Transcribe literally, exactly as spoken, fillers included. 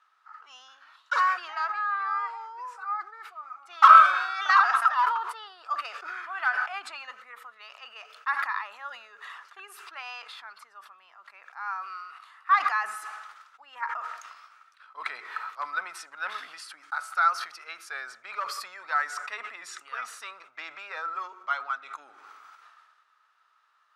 T love you. T loves T. Okay, moving on. A J, you look beautiful today. A J, Aka, I hail you. Please play Shantizo for me, okay? Um, hi guys. We have. Oh. Okay, um, let me see. Let me read this tweet. At Styles fifty-eight says, "Big ups to you guys. K-Peace, yeah. Please sing Baby Hello by Wandeku."